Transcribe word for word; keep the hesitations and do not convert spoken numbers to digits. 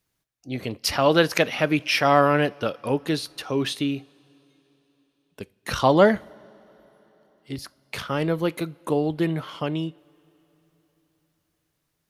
You can tell that it's got heavy char on it. The oak is toasty. The color is kind of like a golden honey